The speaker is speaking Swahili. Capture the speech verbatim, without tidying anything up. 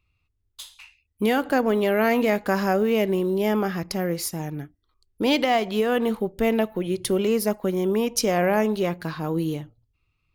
Nyoka mwenye rangi ya kahawia ni mnyama hatari sana. Mida ya jioni hupenda kujituliza kwenye miti ya rangi ya kahawia.